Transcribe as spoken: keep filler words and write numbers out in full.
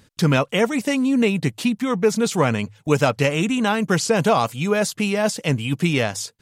to mail everything you need to keep your business running with up to eighty-nine percent off U S P S and U P S.